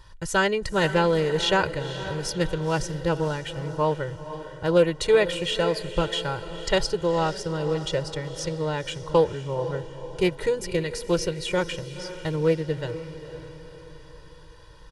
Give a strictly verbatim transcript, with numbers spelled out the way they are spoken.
Assigning to my valet the shotgun and the Smith and Wesson double-action revolver, I loaded two extra shells with buckshot, tested the locks of my Winchester and single-action Colt revolver, gave Coonskin explicit instructions, and awaited events.